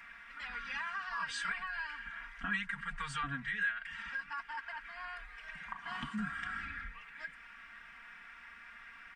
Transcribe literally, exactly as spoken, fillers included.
There, yeah. Oh, sweet. Yeah. Oh, you can put those on and do that.